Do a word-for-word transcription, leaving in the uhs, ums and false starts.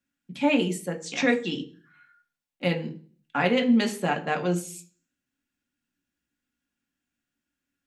case that's yes. tricky. And I didn't miss that. That was